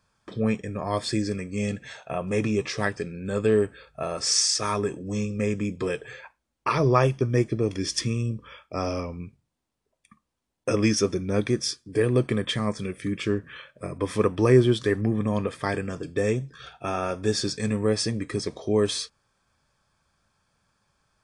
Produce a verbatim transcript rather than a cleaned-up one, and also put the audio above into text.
point in the off season again, uh, maybe attract another uh, solid wing maybe, but I like the makeup of this team. Um, at least of the Nuggets. They're looking to challenge in the future. Uh, but for the Blazers, they're moving on to fight another day. Uh, this is interesting because, of course,